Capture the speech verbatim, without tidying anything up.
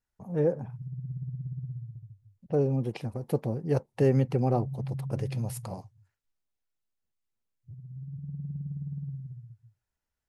え、誰もできなかった。ちょっとやってみてもらうこととかできますか？